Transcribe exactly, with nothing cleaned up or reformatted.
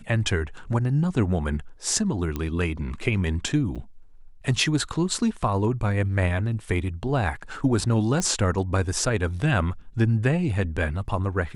entered when another woman, similarly laden, came in too, and she was closely followed by a man in faded black, who was no less startled by the sight of them than they had been upon the recognition